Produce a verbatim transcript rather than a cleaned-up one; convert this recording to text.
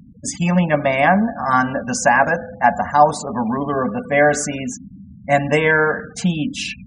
was healing a man on the Sabbath at the house of a ruler of the Pharisees, and there teach